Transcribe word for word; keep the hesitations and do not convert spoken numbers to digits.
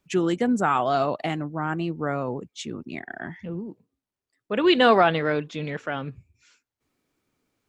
Julie Gonzalo and Ronnie Rowe Junior Ooh. What do we know Ronnie Rowe Junior from?